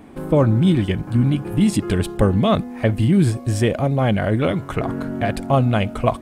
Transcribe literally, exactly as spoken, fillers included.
four million unique visitors per month have used the online alarm clock at online clock